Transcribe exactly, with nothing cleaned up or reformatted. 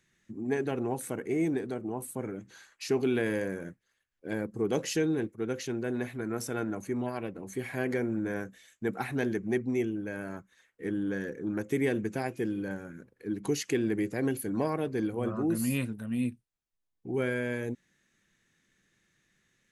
نقدر نوفر ايه؟ نقدر نوفر شغل برودكشن. البرودكشن ده ان احنا مثلا لو في معرض او في حاجه ن- نبقى احنا اللي بنبني ال- ال- الماتيريال بتاعه ال- الكشك اللي بيتعمل في المعرض اللي هو آه، البوث. جميل جميل. و